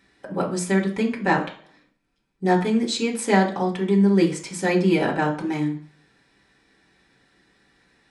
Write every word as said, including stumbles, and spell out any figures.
What was there to think about? Nothing that she had said altered in the least his idea about the man.